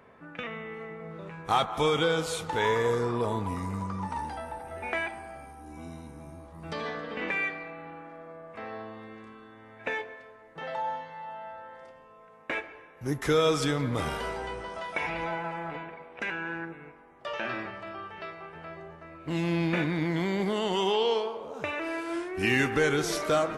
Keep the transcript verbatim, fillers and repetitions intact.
I put a spell on you. Because you're mine. Mm-hmm. You better stop